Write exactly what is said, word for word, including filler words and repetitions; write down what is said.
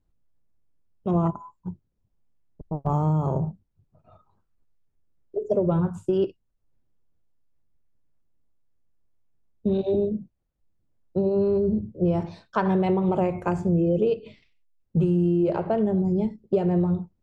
Wow, wow. Ini seru banget sih. Hmm, hmm, ya, karena memang mereka sendiri di apa namanya, ya memang